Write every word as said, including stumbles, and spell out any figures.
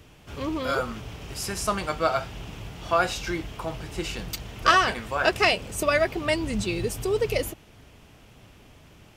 Mm-hmm. Um, it says something about a high street competition that ah, I've been invited okay. to. So I recommended you the store that gets